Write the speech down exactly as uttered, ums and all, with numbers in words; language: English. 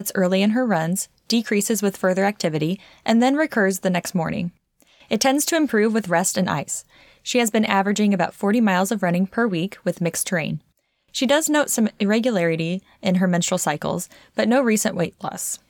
early in her runs, decreases with further activity, and then recurs the next morning. It tends to improve with rest and ice. She has been averaging about forty miles of running per week with mixed terrain. She does note some irregularity in her menstrual cycles, but no recent weight loss.